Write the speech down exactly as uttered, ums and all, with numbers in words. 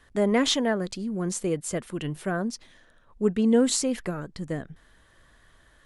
Their nationality, once they had set foot in France, would be no safeguard to them.